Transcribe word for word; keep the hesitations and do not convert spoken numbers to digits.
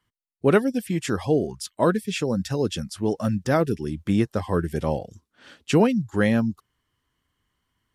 Whatever the future holds, artificial intelligence will undoubtedly be at the heart of it all. Join Graham